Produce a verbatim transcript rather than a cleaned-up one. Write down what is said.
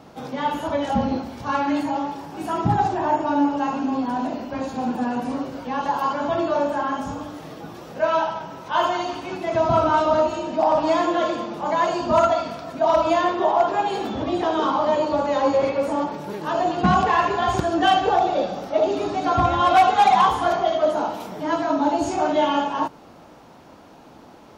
यहाँ सबैलाई थाहा नै छ कि सम्पूर्ण कुराहरू गर्नको लागि म यहाँलाई रिक्वेस्ट गर्न चाहन्छु, यहाँलाई आग्रह पनि गर्न चाहन्छु र आज एकीकृत नेकपा माओवादी यो अभियानलाई अगाडि बढ्दै यो अभियानको अग्रणी भूमिकामा अगाडि बढ्दै आइरहेको छ। आज नेपालका आदिवासी जनजातिहरूले एकीकृत नेकपा माओवादीलाई आश गरिरहेको छ। यहाँका मधेसीहरूले